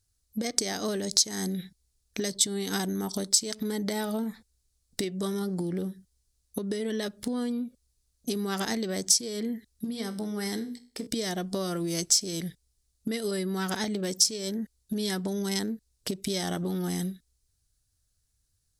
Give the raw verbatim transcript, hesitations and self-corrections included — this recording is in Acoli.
Betty Aolo Chan lacung i ot moko cik ma dako pi boma gulu obedo lapwony i mwaka alip acel mia abongwen ki pyeraboro wiye acel me o i mwaka alip acel mia abongwen ki pyerabongwen.